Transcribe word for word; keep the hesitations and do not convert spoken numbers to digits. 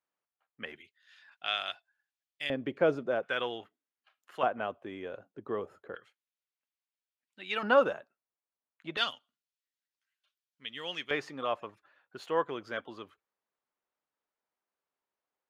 maybe. Uh, and, and because of that, that'll flatten out the uh, the growth curve. You don't know that. You don't. I mean, you're only basing it off of historical examples of